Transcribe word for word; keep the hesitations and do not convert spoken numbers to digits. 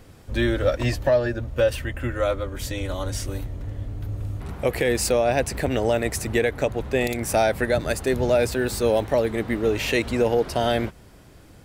Dude, uh, he's probably the best recruiter I've ever seen, honestly. Okay, so I had to come to Lennox to get a couple things. I forgot my stabilizer, so I'm probably going to be really shaky the whole time.